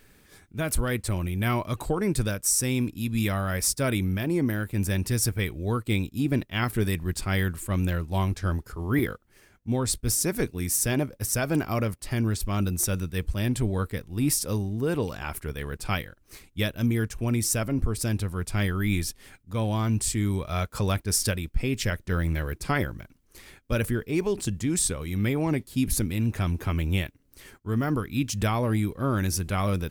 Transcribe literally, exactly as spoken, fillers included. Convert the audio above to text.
That's right, Tony. Now, according to that same E B R I study, many Americans anticipate working even after they'd retired from their long-term career. More specifically, seven out of ten respondents said that they plan to work at least a little after they retire. Yet a mere twenty-seven percent of retirees go on to uh, collect a steady paycheck during their retirement. But if you're able to do so, you may want to keep some income coming in. Remember, each dollar you earn is a dollar that